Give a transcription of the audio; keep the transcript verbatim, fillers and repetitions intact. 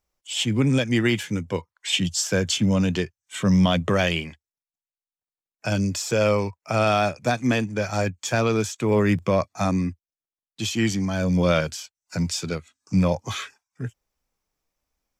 she wouldn't let me read from the book. She said she wanted it from my brain. And so uh, that meant that I'd tell her the story, but um, just using my own words and sort of not